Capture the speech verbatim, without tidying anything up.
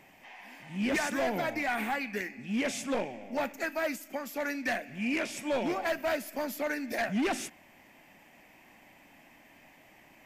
Yes, wherever Lord. They are hiding. Yes, Lord. Whatever is sponsoring them. Yes, Lord. Whoever is sponsoring them. Yes.